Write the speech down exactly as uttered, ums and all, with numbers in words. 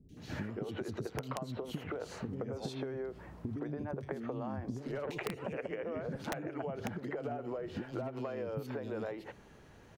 You know, it's, it's a constant stress. But I'll show you, we didn't have to pay for lime. Yeah, okay. I didn't want to, because that's my, that's my uh, thing that I